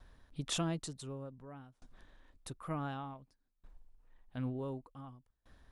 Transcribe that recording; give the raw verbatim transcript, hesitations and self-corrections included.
He tried to draw a breath, to cry out, and woke up.